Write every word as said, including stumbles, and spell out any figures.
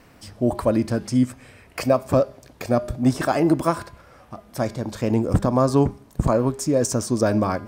hochqualitativ, knapp, knapp nicht reingebracht. Zeigt er im Training öfter mal so. Fallrückzieher, ist das so sein Magen?